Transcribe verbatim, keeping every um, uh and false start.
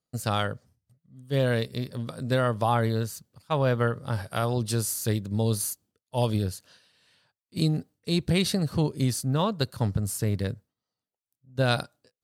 are very, there are various. However, I, I will just say the most obvious. In a patient who is not decompensated, the